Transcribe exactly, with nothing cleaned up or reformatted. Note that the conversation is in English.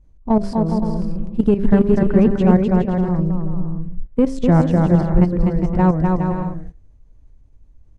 Also, he gave Hermes a great charge of wine. This charge was Pandora's dower.